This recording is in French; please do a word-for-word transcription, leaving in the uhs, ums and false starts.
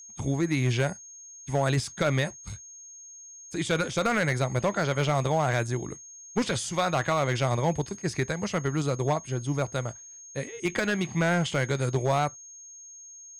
trouver des gens qui vont aller se commettre. Je te, je te donne un exemple. Mettons, quand j'avais Gendron à la radio, là. Moi, j'étais souvent d'accord avec Gendron pour tout ce qui était. Moi, je suis un peu plus de droite, puis je le dis ouvertement. Euh, économiquement, je suis un gars de droite.